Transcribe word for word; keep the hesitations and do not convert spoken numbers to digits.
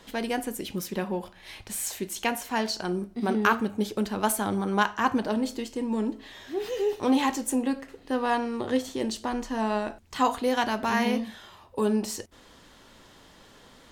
Ich war die ganze Zeit so, ich muss wieder hoch. Das fühlt sich ganz falsch an. Man mhm. atmet nicht unter Wasser und man atmet auch nicht durch den Mund. Und ich hatte zum Glück, da war ein richtig entspannter Tauchlehrer dabei. Mhm. Und